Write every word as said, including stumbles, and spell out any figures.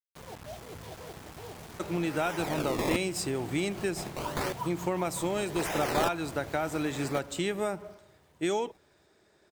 A comunidade rondodense e ouvintes, informações dos trabalhos da Casa Legislativa e outros